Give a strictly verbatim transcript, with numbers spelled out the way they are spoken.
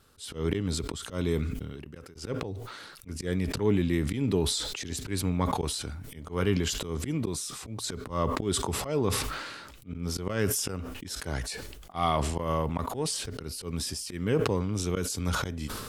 В свое время запускали ребята из Apple, где они троллили Windows через призму macOS. И говорили, что Windows, функция по поиску файлов, называется «искать». А в macOS, операционной системе Apple, она называется «находить».